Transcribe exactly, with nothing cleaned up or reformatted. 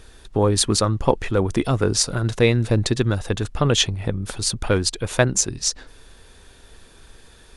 Boys was unpopular with the others, and they invented a method of punishing him for supposed offences.